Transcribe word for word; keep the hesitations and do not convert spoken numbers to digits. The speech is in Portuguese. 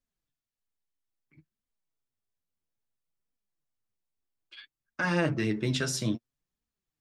Ah, é, de repente assim.